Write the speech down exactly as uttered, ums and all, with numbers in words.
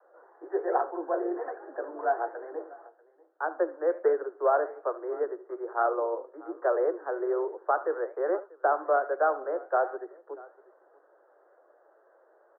ඊට පස්සේ අකුරු බලේ නේ termulang hasanene antagne Pedro Suarez família de Tirihalo Didi Kalen haleu Fatih Resere tamba dadang ne caso de disputa